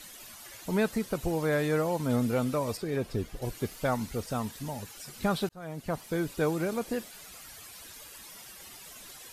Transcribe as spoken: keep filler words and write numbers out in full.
Om jag tittar på vad jag gör av med under en dag så är det typ åttiofem procent mat. Kanske tar jag en kaffe ute och relativt